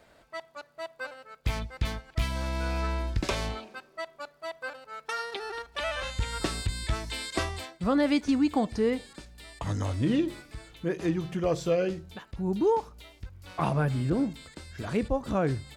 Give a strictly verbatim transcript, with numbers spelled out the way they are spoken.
Vous en avez-y oui compté? Un ami? Mais et où tu l'as sais? Bah, au bourg? Ah bah dis donc, je l'aurais pas cru.